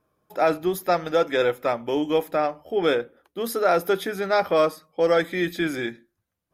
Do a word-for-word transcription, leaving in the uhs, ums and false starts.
از دوستم مداد گرفتم. به او گفتم خوبه، دوستت از تو چیزی نخواست؟ خوراکی چیزی؟